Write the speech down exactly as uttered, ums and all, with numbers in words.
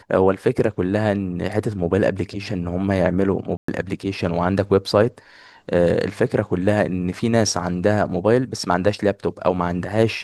هو الفكرة كلها ان حتة موبايل ابليكيشن ان هم يعملوا موبايل ابليكيشن وعندك ويب سايت. آه، الفكرة كلها ان في ناس عندها موبايل بس ما عندهاش لابتوب او ما عندهاش